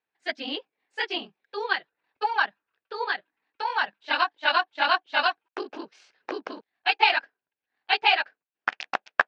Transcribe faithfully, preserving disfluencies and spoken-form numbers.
सचिन सचिन तू मर तू मर तू मर तू मर शगा शगा शगा शगा फू फू फू फू ਇੱਥੇ ਰੱਖ ਇੱਥੇ ਰੱਖ